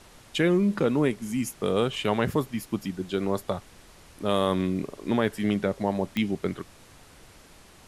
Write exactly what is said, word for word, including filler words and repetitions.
Ce încă nu există, și au mai fost discuții de genul ăsta, um, nu mai țin minte acum motivul pentru